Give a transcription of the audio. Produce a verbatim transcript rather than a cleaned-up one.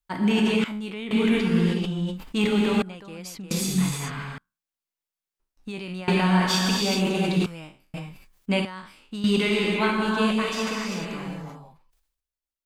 내게 한 일을 물으리니 이로도 내게 숨기지 말라. 예레미야가 시드기야에게 이르되 내가 이 일을 왕에게 아시게 하여도